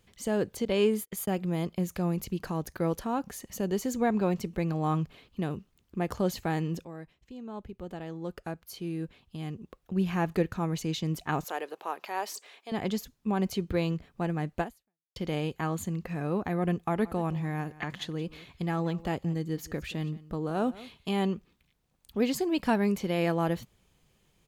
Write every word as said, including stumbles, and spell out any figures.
So today's segment is going to be called Girl Talks. So this is where I'm going to bring along, you know, my close friends or female people that I look up to, and we have good conversations outside of the podcast. And I just wanted to bring one of my best friends today, Allison Coe. I wrote an article on her actually, and I'll link that in the description below. And we're just going to be covering today a lot of